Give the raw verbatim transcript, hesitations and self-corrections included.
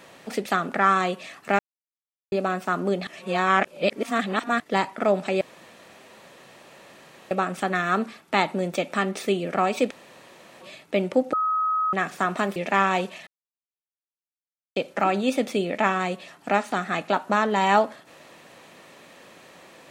สิบสามรายโรงพยาบาล สามหมื่น ยาเอกสาธารณะและโรงพยาบาลสนาม แปดหมื่นเจ็ดพันสี่ร้อยสิบ เป็นผู้ป่วยหนัก สามพันสี่ รายเจ็ดร้อยยี่สิบสี่รายรักษาหายกลับบ้านแล้ว